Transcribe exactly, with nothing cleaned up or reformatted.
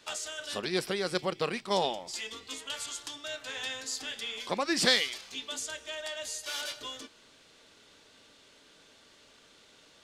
Sonido Estrellas de Puerto Rico. ¿Cómo dice?